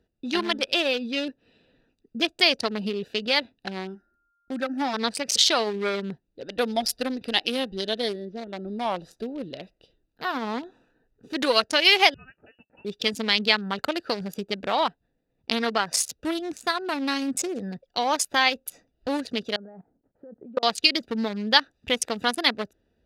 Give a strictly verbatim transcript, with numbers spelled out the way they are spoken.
Jo, mm. men det är ju... Detta är Tommy Hilfiger. Uh. Och de har någon slags showroom. Ja, men då måste de kunna erbjuda dig en jävla normal storlek. Ja. För då tar ju hellre vilken som är en gammal kollektion som sitter bra. Än att bara Spring Summer nitton. Astajt. Osmickrande. Jag ska ju dit på måndag. Presskonferensen är på